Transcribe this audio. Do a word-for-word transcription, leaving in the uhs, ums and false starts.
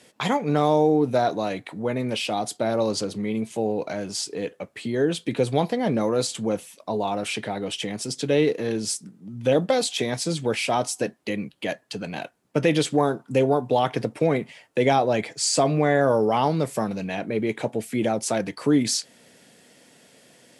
I don't know that like winning the shots battle is as meaningful as it appears, because one thing I noticed with a lot of Chicago's chances today is their best chances were shots that didn't get to the net, but they just weren't, they weren't blocked at the point. They got like somewhere around the front of the net, maybe a couple feet outside the crease.